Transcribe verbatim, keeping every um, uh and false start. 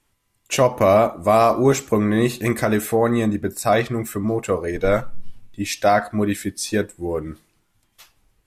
Chopper war ursprünglich in Kalifornien die Bezeichnung für Motorräder, die stark modifiziert wurden.